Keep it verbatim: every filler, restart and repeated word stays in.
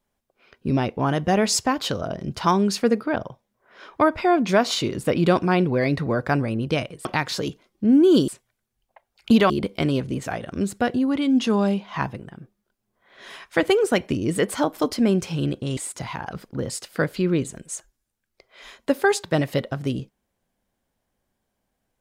You might want a better spatula and tongs for the grill, or a pair of dress shoes that you don't mind wearing to work on rainy days. Actually, need. You don't need any of these items, but you would enjoy having them. For things like these, it's helpful to maintain a nice-to-have list for a few reasons. The first benefit of the